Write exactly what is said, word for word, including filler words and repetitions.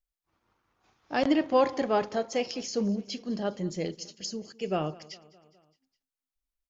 Ein Reporter war tatsächlich so mutig und hat den Selbstversuch gewagt.